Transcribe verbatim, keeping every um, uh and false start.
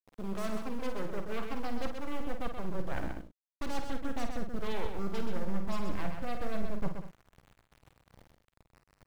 김건 상대적으로 한반도 평화교섭 본부장, 혼합수사 수수로 오빈 외무성 아시아 대응국